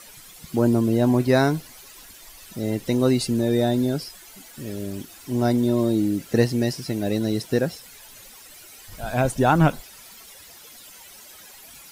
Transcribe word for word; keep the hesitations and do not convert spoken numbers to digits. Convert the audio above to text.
Bueno, me llamo Jan, eh, tengo diecinueve años, eh, un año y tres meses en Arena y Esteras. Ja, er heißt Jan, hat